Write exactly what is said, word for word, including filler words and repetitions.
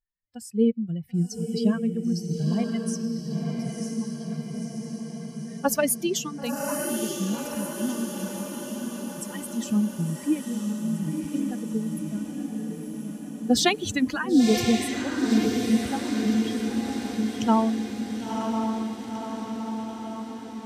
das Leben, weil er vierundzwanzig Jahre jung ist und alleinerziehend. Was weiß die schon, denkt eigentlich was weiß die schon von vier Jahren, seinem Kindergeburtstag. Das schenke ich dem kleinen Geburtstag. Klauen.